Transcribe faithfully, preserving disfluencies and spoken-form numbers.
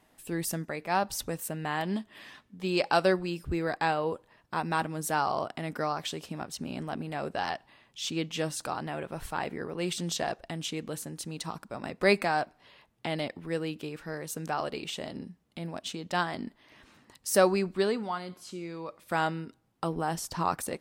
through some breakups with some men. The other week we were out at Mademoiselle, and a girl actually came up to me and let me know that she had just gotten out of a five-year relationship, and she had listened to me talk about my breakup, and it really gave her some validation in what she had done. So we really wanted to, from a less toxic